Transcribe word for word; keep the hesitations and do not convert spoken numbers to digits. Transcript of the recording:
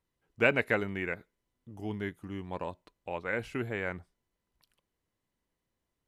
De ennek ellenére gond nélkül maradt az első helyen.